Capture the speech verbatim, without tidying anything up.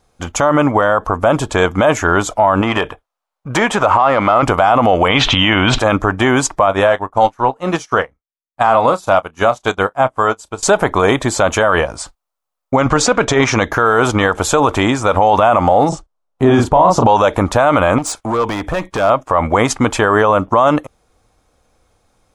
Determine where preventative measures are needed. Due to the high amount of animal waste used and produced by the agricultural industry, analysts have adjusted their efforts specifically to such areas. When precipitation occurs near facilities that hold animals, it is possible that contaminants will be picked up from waste material and run